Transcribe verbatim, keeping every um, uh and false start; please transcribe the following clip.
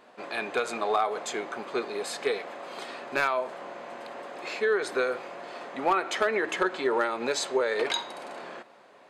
and doesn't allow it to completely escape. Now, here is the, you want to turn your turkey around this way